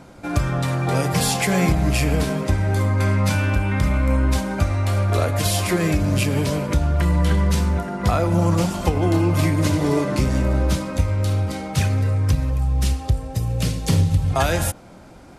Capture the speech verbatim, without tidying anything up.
Like a stranger, like a stranger, I wanna hold you again. I